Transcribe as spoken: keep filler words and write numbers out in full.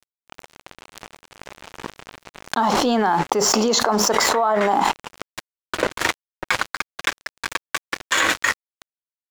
Афина, ты слишком сексуальная.